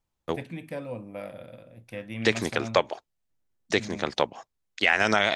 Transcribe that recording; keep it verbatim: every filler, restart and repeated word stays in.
او تكنيكال ولا اكاديمي تكنيكال مثلا؟ طبعا. مم. تكنيكال طبعا. يعني انا